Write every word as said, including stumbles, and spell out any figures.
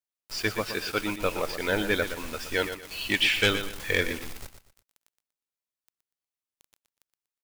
Consejo Asesor Internacional de la Fundación Hirschfeld Hedin.